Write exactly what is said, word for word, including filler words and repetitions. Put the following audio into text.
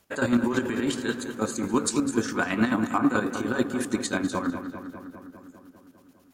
Weiterhin wurde berichtet, dass die Wurzeln für Schweine und andere Tiere giftig sein sollen.